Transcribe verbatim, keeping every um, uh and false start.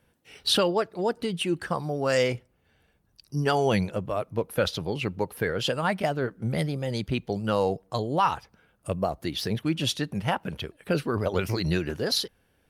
So what, what did you come away knowing about book festivals or book fairs? And I gather many, many people know a lot about these things. We just didn't happen to because we're relatively new to this.